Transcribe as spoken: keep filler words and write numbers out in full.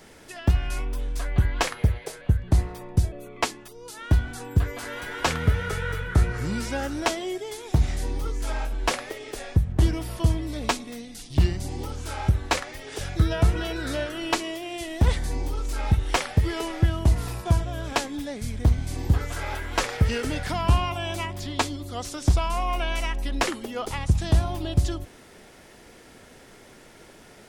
Who's that lady? Who's that lady? Beautiful lady, yeah. Who's that lady? Lovely lady. Who's that lady? Real, real fine lady. Who's that lady? Hear me calling out to you, 'cause it's all that I can do. Your eyes tell me to.